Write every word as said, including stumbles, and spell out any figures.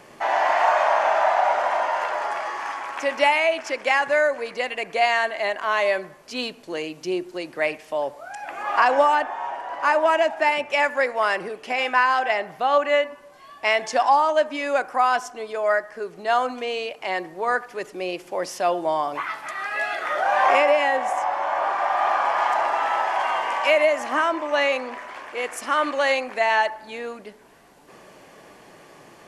Today, together, we did it again, and I am deeply, deeply grateful. I want, I want to thank everyone who came out and voted, and to all of you across New York who've known me and worked with me for so long. It is, it is humbling, it's humbling that you'd